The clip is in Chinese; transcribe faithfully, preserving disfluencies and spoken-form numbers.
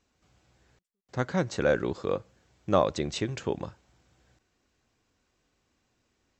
他看起来如何？脑筋清楚吗？